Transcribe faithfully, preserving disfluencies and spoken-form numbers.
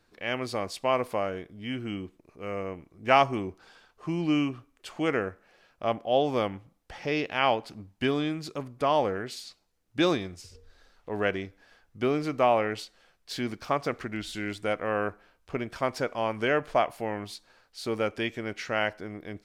Amazon, Spotify, Yahoo, um, Yahoo, Hulu, Twitter, um, all of them pay out billions of dollars, billions already, billions of dollars to the content producers that are putting content on their platforms so that they can attract and, and